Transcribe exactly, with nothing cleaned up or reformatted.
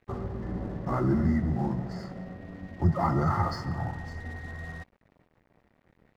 Alle lieben uns und alle hassen uns.